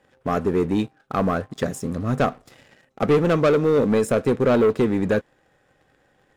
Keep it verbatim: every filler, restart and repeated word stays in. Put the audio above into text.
මාධ්‍යවේදී අමල් ජයසිංහ මහතා. අපි එහෙනම් බලමු මේ සතිය පුරා ලෝකයේ විවිධ